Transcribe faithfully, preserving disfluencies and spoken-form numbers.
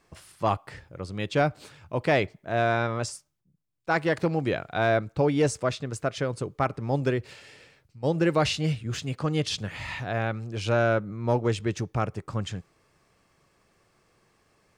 fuck, rozumiecie? Okej, okay. Tak jak to mówię, e, to jest właśnie wystarczająco uparty, mądry, mądry właśnie już niekonieczny, e, że mogłeś być uparty, kończąc